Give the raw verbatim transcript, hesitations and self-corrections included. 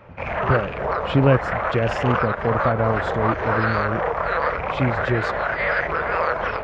But she lets Jess sleep like four to five hours straight every night. She's just